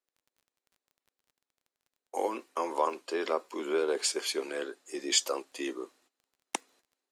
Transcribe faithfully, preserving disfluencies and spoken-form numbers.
On inventait la pudeur exceptionnelle et distinctive.